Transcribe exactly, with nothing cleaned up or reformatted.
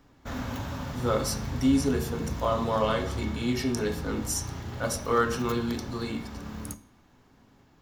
Thus, these elephants are more likely Asian elephants, as originally believed.